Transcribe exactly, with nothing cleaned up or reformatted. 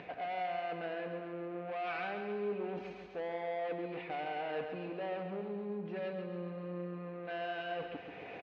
آمنوا وعملوا الصالحات لهم جنات